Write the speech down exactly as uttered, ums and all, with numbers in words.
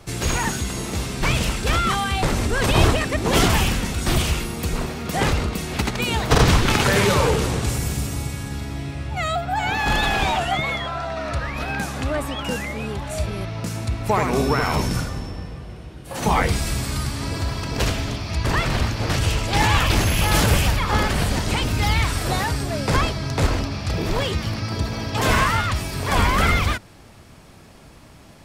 Final round. Fight! Take that! Lovely! Fight! Weak!